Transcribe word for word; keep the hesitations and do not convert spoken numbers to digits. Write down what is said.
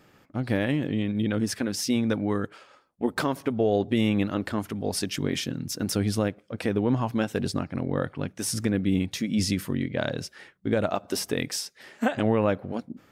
okay. And, you know, he's kind of seeing that we're, we're comfortable being in uncomfortable situations. And so he's like, okay, the Wim Hof method is not going to work. Like, this is going to be too easy for you guys. We got to up the stakes. And we're like, what,